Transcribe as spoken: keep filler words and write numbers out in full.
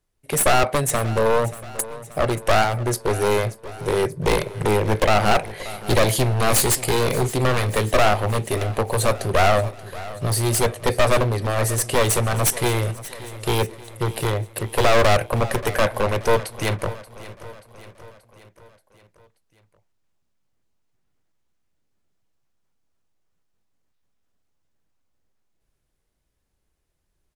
Que estaba pensando ahorita después de, de, de, de, de trabajar, ir al gimnasio. Es que últimamente el trabajo me tiene un poco saturado. No sé si a ti te pasa lo mismo a veces, que hay semanas que, que, que, que, que, que laborar como que te carcome todo tu tiempo.